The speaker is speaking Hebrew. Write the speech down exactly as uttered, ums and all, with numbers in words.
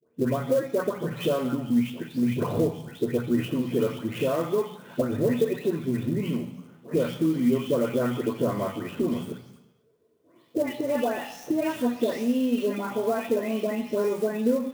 למעשה קצת אפשר משלחות את הפרסום של הפגישה הזאת, אז הם בעצם הבינו שעשוי להיות בלגן כתוצאה מהפרסום הזה. כן, תראה, בשיח הצעי ומאחורי הקלעים בין ישראל ובין לוב,